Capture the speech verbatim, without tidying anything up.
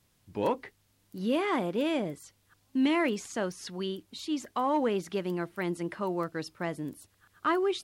Book? Yeah, it is. Mary's so sweet. She's always giving her friends and coworkers presents. I wish